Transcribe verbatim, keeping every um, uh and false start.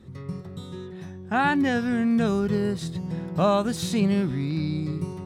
I never noticed all the scenery